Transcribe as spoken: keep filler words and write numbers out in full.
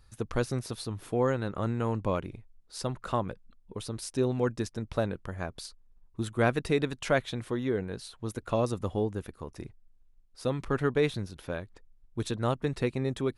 is the presence of some foreign and unknown body, some comet, or some still more distant planet perhaps, whose gravitative attraction for Uranus was the cause of the whole difficulty. Some perturbations, in fact, which had not been taken into account